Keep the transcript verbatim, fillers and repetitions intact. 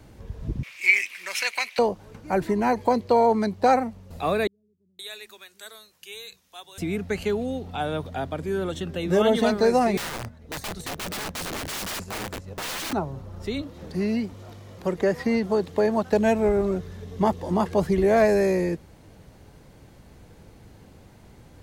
Y no sé cuánto, al final, cuánto aumentar. Ahora ya le comentaron que va a poder recibir P G U a, a partir del ochenta y dos del años. ochenta y dos años. No. ¿Sí? Sí, porque así podemos tener más, más posibilidades de